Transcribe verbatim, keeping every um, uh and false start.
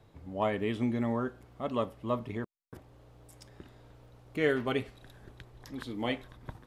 why it isn't going to work, I'd love, love to hear. Okay everybody, this is Mike.